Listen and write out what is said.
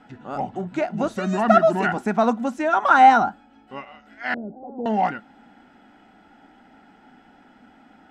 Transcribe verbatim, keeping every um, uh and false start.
Oh, o que? Você, você, é amigo, você. É? Você falou que você ama ela. É, tá bom, olha.